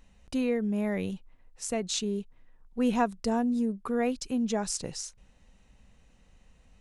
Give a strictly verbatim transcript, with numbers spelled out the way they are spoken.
"Dear Mary," said she, "we have done you great injustice.